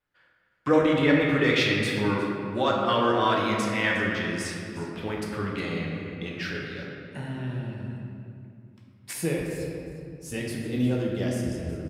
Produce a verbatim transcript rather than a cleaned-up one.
Brody, do you have any predictions for what our audience averages for points per game in trivia? Um, six. Six? With any other guesses?